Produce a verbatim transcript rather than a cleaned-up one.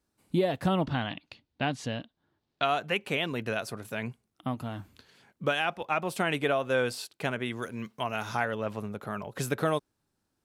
Yeah, kernel panic. That's it. Uh, they can lead to that sort of thing. Okay. But Apple Apple's trying to get all those kind of be written on a higher level than the kernel, because the kernel